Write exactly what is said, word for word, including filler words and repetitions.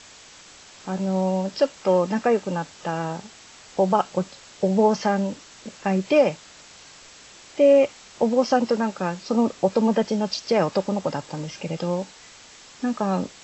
あの、ちょっと仲良くなったおば、お、お坊さんがいて、で、お坊さんとなんか、そのお友達のちっちゃい男の子だったんですけれど、なんか、